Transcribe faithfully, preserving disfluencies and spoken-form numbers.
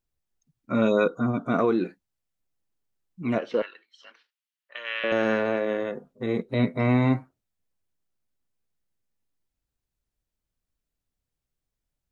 أه أه أقول لك. لا سهلة دي، استنى. أه إيه إيه إيه.